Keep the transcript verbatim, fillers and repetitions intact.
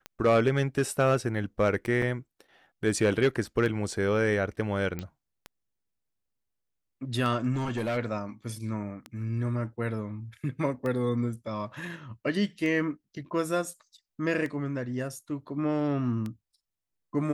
Probablemente estabas en el parque de Ciudad del Río, que es por el Museo de Arte Moderno. Ya, no, yo la verdad, pues no, no me acuerdo, no me acuerdo dónde estaba. Oye, ¿y ¿qué, qué cosas me recomendarías tú como, como